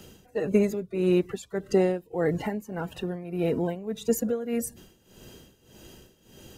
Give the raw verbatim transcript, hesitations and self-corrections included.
These would be prescriptive or intense enough to remediate language disabilities.